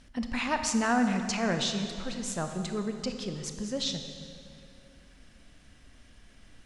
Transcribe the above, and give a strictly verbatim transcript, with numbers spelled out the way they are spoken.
And perhaps now in her terror she had put herself into a ridiculous position.